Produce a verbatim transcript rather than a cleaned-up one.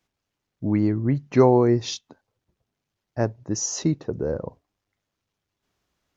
We rejoiced at the citadel.